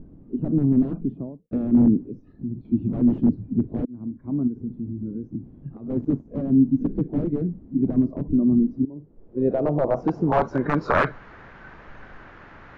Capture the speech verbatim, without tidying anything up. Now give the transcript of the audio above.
Ich habe nochmal nachgeschaut. Ähm, es, natürlich, weil wir schon so viele Folgen haben, kann man das natürlich nicht mehr wissen. Aber es ist ähm, die siebte Folge, die wir damals aufgenommen haben mit Simon. Wenn ihr da nochmal was wissen wollt, dann könnt ihr euch